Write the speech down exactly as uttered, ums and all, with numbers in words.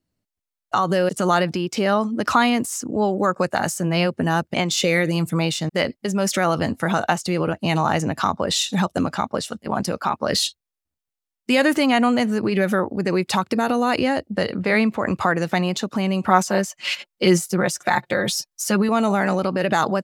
Although it's a lot of detail, the clients will work with us and they open up and share the information that is most relevant for us to be able to analyze and accomplish, or help them accomplish what they want to accomplish. The other thing I don't know that we've ever that we've talked about a lot yet, but a very important part of the financial planning process is the risk factors. So we want to learn a little bit about what